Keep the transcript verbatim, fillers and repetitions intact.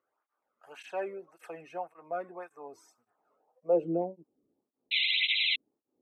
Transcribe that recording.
Recheio de feijão vermelho é doce, mas não